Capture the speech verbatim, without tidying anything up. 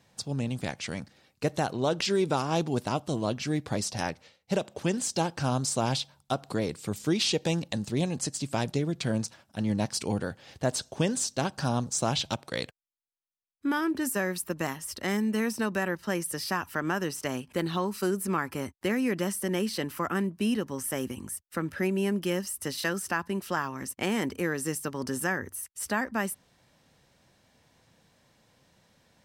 manufacturing. Get that luxury vibe without the luxury price tag. Hit up quince.com slash upgrade for free shipping and three sixty-five day returns on your next order. That's quince.com slash upgrade. Mom deserves the best, and there's no better place to shop for Mother's Day than Whole Foods Market. They're your destination for unbeatable savings, from premium gifts to show-stopping flowers and irresistible desserts. Start by